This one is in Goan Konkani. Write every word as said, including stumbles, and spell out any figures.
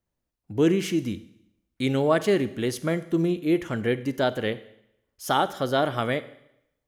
बरीशी दी. इनोवाचें रिप्लेसमँट तुमी एट हंड्रेड दितात रे? सात हजार हांवें